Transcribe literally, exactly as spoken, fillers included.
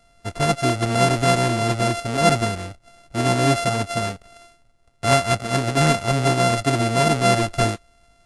The culture has been motivating, motivating, motivating. And then inside, it's like, I, I, I, I'm the one that's going to be motivated because